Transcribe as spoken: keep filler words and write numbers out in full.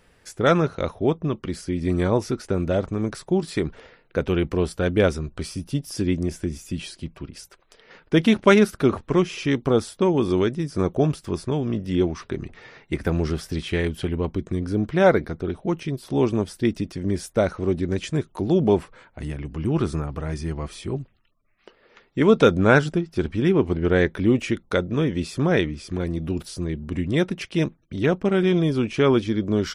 странах охотно присоединялся к стандартным экскурсиям, которые просто обязан посетить среднестатистический турист. В таких поездках проще простого заводить знакомство с новыми девушками, и к тому же встречаются любопытные экземпляры, которых очень сложно встретить в местах вроде ночных клубов, а я люблю разнообразие во всем. И вот однажды, терпеливо подбирая ключик к одной весьма и весьма недурственной брюнеточке, я параллельно изучал очередной